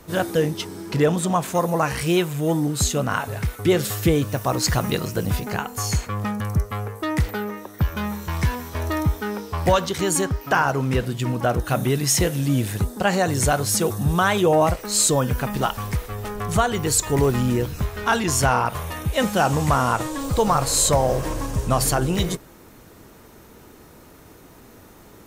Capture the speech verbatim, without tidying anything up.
hidratante, criamos uma fórmula revolucionária, perfeita para os cabelos danificados. Pode resetar o medo de mudar o cabelo e ser livre para realizar o seu maior sonho capilar. Vale descolorir, alisar, entrar no mar, tomar sol. Nossa linha de